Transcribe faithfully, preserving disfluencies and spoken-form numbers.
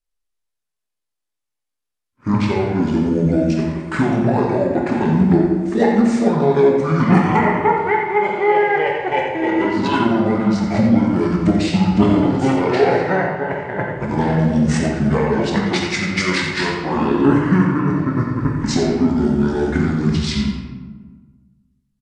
Here's how it is, everyone goes, killing my dog, but killing you dog. What, you fight on L P? It's killing like he's the Kool-Aid man, he busts through the door with the flash. And then I'm a little fucking guy, I was like, just check, check, check right there. It's all good though, man, I'll get it, man, to see.